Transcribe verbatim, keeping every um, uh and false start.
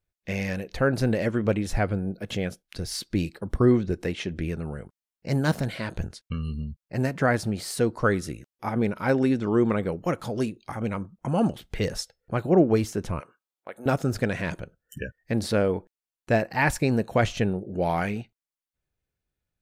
And it turns into everybody's having a chance to speak or prove that they should be in the room. And nothing happens. Mm-hmm. And that drives me so crazy. I mean, I leave the room and I go, what a complete, I mean, I'm I'm almost pissed. Like, what a waste of time. Like, nothing's going to happen. Yeah. And so that asking the question why